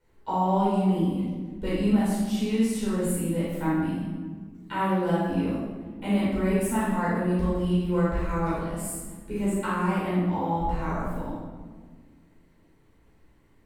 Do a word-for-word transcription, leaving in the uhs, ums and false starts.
all you need, but you must choose to receive it from me. I love you, and it breaks my heart when you believe you are powerless, because I am all powerful.